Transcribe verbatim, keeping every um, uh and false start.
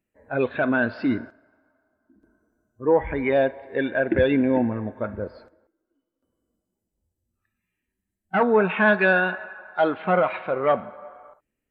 الخماسين، روحيات الأربعين يوم المقدسة. أول حاجة الفرح في الرب.